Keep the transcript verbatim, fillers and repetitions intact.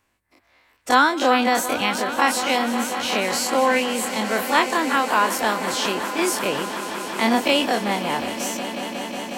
Don joined us to answer questions, share stories, and reflect on how Godspell has shaped his faith and the faith of many others.